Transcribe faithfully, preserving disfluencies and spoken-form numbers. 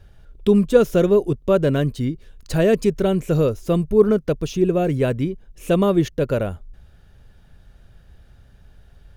तुमच्या सर्व उत्पादनांची छायाचित्रांसह संपूर्ण तपशीलवार यादी समाविष्ट करा.